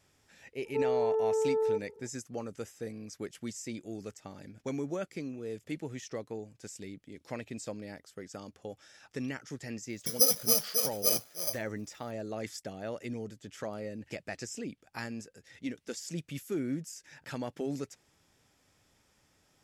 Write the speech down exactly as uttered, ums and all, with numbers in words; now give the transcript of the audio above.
In our, our sleep clinic, this is one of the things which we see all the time. When we're working with people who struggle to sleep, you know, chronic insomniacs, for example, the natural tendency is to want to control their entire lifestyle in order to try and get better sleep. And, you know, the sleepy foods come up all the time.